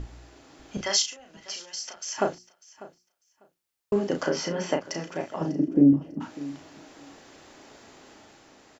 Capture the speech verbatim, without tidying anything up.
Industrial and material stocks helped the consumer sector drag on the green.